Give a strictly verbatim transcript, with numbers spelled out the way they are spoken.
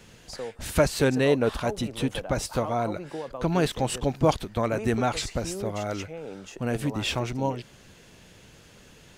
façonner notre attitude pastorale. Comment est-ce qu'on se comporte dans la démarche pastorale? On a vu des changements